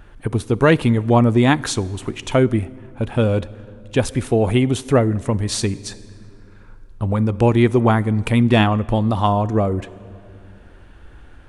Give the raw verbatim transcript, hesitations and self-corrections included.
It was the breaking of one of the axles which Toby had heard just before he was thrown from his seat, and when the body of the wagon came down upon the hard road.